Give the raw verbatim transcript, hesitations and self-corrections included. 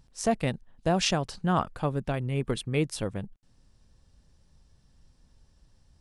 Second, thou shalt not covet thy neighbor's maidservant.